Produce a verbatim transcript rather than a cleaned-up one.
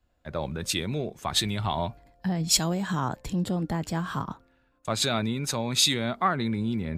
来到我们的节目。法师您好。呃，小伟好，听众大家好。法师啊，您从西元二零零一年